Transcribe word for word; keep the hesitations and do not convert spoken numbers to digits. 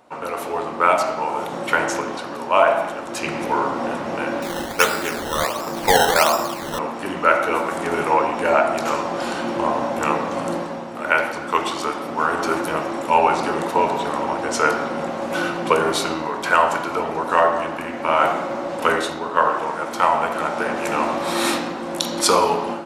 Metaphors of basketball that translate to real life, you know, teamwork and, and never getting uh, pulled out, you know, getting back up and giving it all you got, you know. Um, you know, I had some coaches that were into, you know, always giving quotes, you know, like I said, players who are talented that don't work hard get beat by players who work hard and don't have talent, that kind of thing, you know. So